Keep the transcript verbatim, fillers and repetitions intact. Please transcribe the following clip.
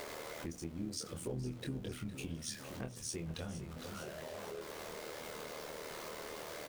is the use of only two different keys at the same time.